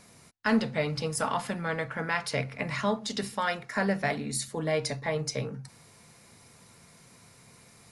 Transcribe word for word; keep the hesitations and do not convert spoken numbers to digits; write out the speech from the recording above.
Underpaintings are often monochromatic and help to define color values for later painting.